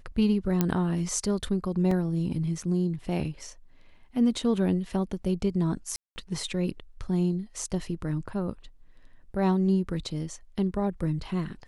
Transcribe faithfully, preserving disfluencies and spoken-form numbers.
Beady brown eyes still twinkled merrily in his lean face, and the children felt that they did not suit the straight, plain, stuffy brown coat, brown knee breeches, and broad-brimmed hat.